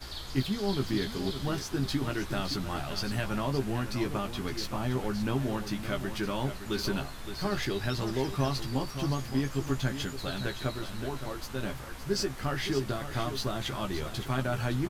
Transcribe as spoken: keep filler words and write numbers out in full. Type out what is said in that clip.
If you own a vehicle with less than two hundred thousand miles and have an auto warranty about to expire or no warranty coverage at all, listen up. CarShield has a low-cost month-to-month vehicle protection plan that covers more parts than ever. Visit carshield dot com slash audio to find out how you